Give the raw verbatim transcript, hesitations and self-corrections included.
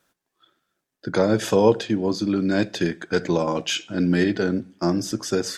The guy thought he was a lunatic at large and made an unsuccessful